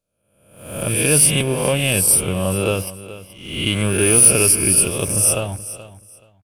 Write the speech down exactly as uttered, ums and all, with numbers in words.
Отец не выполняет свой мандат и не удается раскрыть этот потенциал.